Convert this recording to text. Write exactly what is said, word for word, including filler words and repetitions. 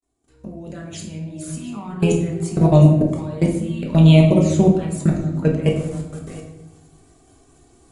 U današnjoj emisiji oni recimo o poeziji, o njegovu pesme koje predstavljaju